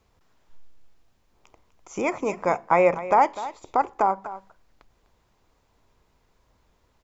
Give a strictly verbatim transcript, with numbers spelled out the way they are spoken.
техника аиртач спартак